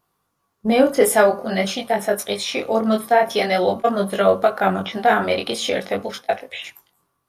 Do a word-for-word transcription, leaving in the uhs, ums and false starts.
მეოცე საუკუნეში დასაწყისში ორმოცდაათიანელობა მოძრაობა გამოჩნდა ამერიკის შეერთებულ შტატებში.